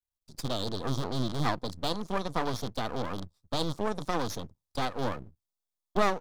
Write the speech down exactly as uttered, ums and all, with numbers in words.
today. It is urgently needing help. It's ben for the fellowship dot org. ben for the fellowship dot org. Well,